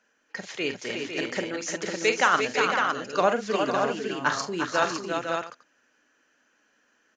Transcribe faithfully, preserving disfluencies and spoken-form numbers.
cyffredin yn cynnwys diffyg angan, gorflino a chwyddo'r